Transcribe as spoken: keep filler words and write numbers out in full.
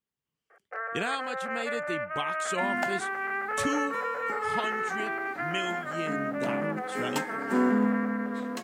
You know how much it made at the box office? two hundred million dollars, right?